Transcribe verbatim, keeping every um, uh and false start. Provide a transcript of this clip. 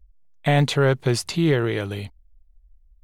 anteroposteriorly.